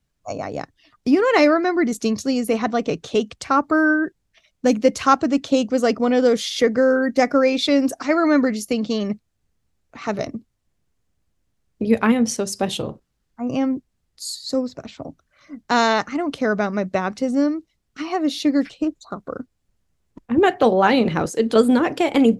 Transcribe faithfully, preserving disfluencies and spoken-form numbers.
Yeah, yeah, yeah. You know what I remember distinctly is they had like a cake topper. Like the top of the cake was like one of those sugar decorations. I remember just thinking, heaven. You, I am so special. I am so special. Uh, I don't care about my baptism. I have a sugar cake topper. I'm at the Lion House. It does not get any